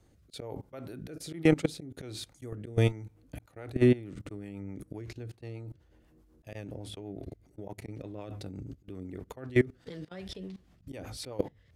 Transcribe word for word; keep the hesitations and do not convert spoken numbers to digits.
So, but th- that's really interesting because you're doing karate, you're doing weightlifting, and also walking a lot and doing your cardio. And biking. Yeah, so